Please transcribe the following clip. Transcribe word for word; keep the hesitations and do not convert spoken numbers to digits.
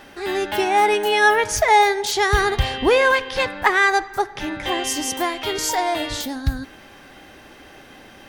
Finally getting your attention. We were kept by the booking classes back in session.